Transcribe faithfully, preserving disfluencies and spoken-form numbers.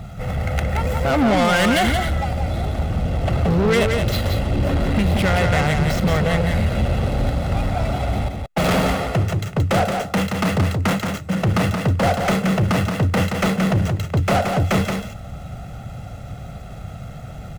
Someone ripped his dry bag this morning.